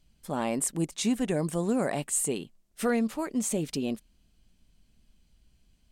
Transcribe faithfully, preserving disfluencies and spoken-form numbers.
lines with Juvederm Volure X C. For important safety and